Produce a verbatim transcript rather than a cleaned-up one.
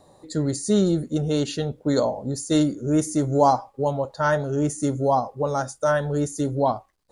to receive in Haitian Creole. You say recevoir one more time, recevoir one last time, recevoir.